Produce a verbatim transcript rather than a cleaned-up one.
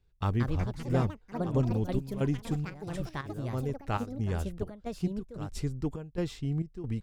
আমি ভাবছিলাম আমার নতুন বাড়ির জন্য কিছু সোনামানের তার নিয়ে আসবো, কিন্তু কাছের দোকানটায় সীমিত